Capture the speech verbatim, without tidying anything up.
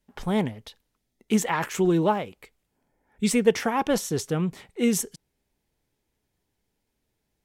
planet is actually like. You see, the TRAPPIST system is